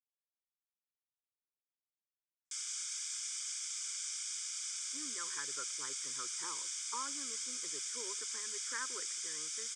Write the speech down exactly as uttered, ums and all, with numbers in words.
You know how to book flights and hotels. All you're missing is a tool to plan the travel experiences